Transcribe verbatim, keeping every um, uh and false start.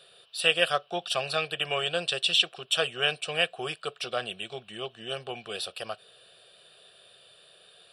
세계 각국 정상들이 모이는 제칠십구 차 유엔 총회 고위급 주간이 미국 뉴욕 유엔 본부에서 개막